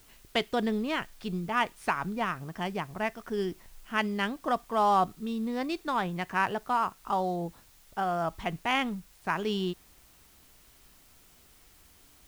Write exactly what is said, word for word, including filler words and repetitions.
เป็ดตัวหนึ่งเนี่ยกินได้สามอย่างนะคะอย่างแรกก็คือหั่นหนังกรอบๆมีเนื้อนิดหน่อยนะคะแล้วก็เอาเอ่อแผ่นแป้งสาลี